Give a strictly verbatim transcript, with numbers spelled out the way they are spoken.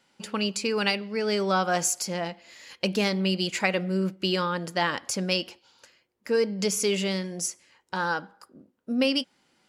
twenty-two. And I'd really love us to, again, maybe try to move beyond that to make good decisions, uh, maybe